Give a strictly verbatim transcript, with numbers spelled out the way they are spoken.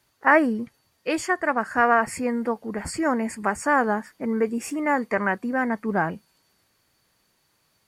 Ahí, ella trabajaba haciendo curaciones basadas en medicina alternativa natural.